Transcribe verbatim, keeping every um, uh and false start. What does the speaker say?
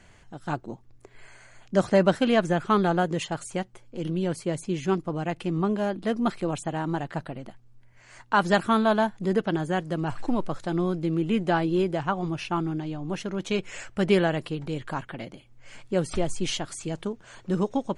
غاګو. د خدای بخیل افضل خان لالا د شخصیت علمی او سیاسي ژوند په اړه کې منګه لږ مخکې ورسره مرکه کړې ده. افضل خان لالا د د په نظر د محکوم پښتنو د ملي دایې د هغو مشرانو نه یو مشر چې په دې لاره کې ډیر کار کړی دی. یو سیاسي شخصیت د حقوقو